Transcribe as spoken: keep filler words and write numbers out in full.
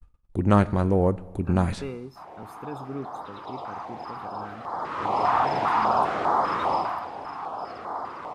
Good night, my lord. Good night. Vez, els tres grups del tripartit governant